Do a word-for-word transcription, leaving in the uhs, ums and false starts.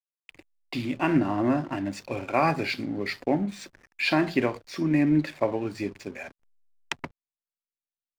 Die Annahme eines eurasischen Ursprungs scheint jedoch zunehmend favorisiert zu werden.